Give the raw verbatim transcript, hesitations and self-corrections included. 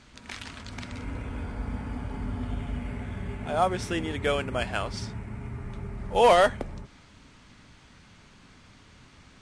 I obviously need to go into my house. Or